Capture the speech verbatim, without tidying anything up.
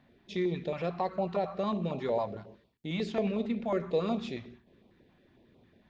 então já está contratando mão de obra. E isso é muito importante